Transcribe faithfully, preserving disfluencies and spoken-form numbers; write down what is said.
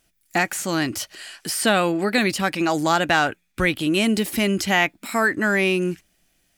Excellent. So we're going to be talking a lot about breaking into fintech, partnering.